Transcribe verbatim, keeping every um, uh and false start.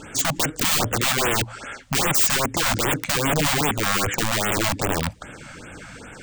Super Trump l'avevo mai sentito perché non avevo fatto